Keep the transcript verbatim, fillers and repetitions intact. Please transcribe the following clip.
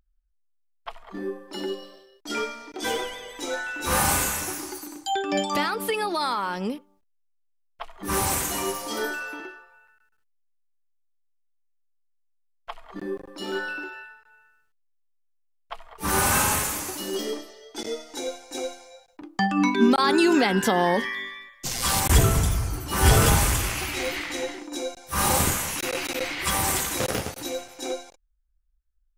Bouncing along. Monumental.